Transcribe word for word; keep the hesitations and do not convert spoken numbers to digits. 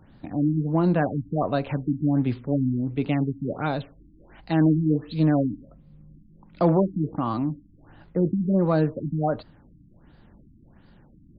and it was one that I felt like had begun before me, began before us, and it was, you know, a working song. It really was about